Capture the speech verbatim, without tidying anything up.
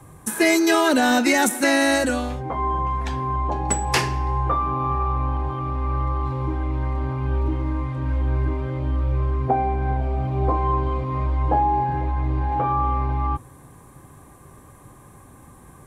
Señora de acero.